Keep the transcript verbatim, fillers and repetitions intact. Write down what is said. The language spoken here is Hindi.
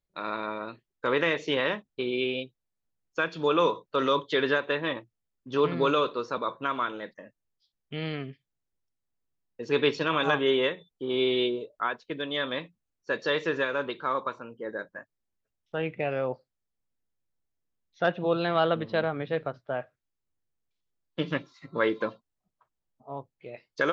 आ, कविता ऐसी है कि सच बोलो तो लोग चिढ़ जाते हैं, झूठ हम्म। बोलो तो सब अपना मान लेते हैं। हम्म। इसके पीछे ना हाँ। मतलब यही है कि आज की दुनिया में सच्चाई से ज्यादा दिखावा पसंद किया जाता है। सही कह रहे हो। सच बोलने वाला हम्म। बेचारा हमेशा ही फंसता है। वही तो। ओके। चलो